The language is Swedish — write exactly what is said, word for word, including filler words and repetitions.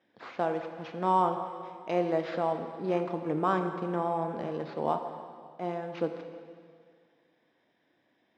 servicepersonal eller som ger en komplimang till någon eller så. Så att